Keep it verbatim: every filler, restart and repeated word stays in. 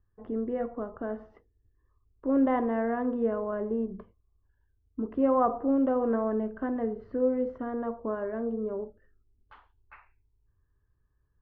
Kimbia kwa kasi. Punda ana rangi ya waridi. Mkia wa punda unaonekana vizuri sana kwa rangi nyeupe.